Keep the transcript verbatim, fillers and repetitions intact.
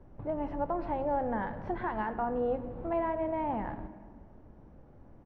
ยังไงฉันก็ต้องใช้เงินน่ะฉันหางานตอนนี้ไม่ได้แน่ๆอ่ะ